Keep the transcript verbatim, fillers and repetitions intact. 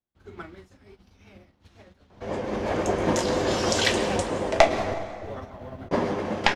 คือมันไม่ใช่แค่แค่ตัวเขาว่ามัน